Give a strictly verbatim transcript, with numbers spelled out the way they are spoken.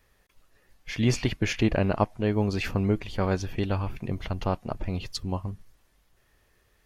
Schließlich besteht eine Abneigung, sich von möglicherweise fehlerhaften Implantaten abhängig zu machen.